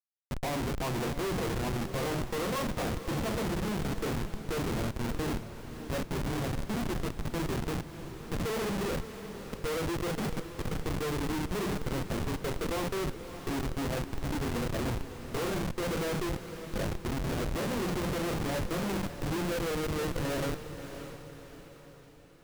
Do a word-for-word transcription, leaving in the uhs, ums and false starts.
on the, on the table, on the, for, for a long time. It's not that we need to take statements and things that we have to do to take it. It's already there. It's already there. It's already there. We talked about it. We have to do it. More than said about it. Yes, we have done it. We have done it. We have done it. We never